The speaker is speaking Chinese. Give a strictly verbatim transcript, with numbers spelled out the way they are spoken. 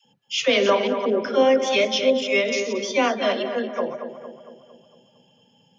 水龙骨科节肢蕨属下的一个种。